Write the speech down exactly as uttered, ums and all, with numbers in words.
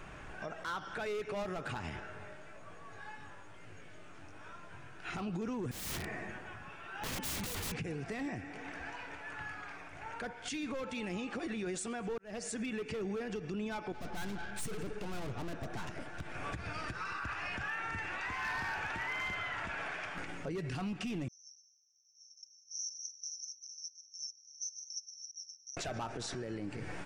और आपका एक और रखा है। हम गुरु हैं, खेलते हैं, कच्ची गोटी नहीं खेली हो। इसमें वो रहस्य भी लिखे हुए हैं जो दुनिया को पता नहीं, सिर्फ तुम्हें और हमें पता है। और ये धमकी नहीं। अच्छा वापस ले लेंगे।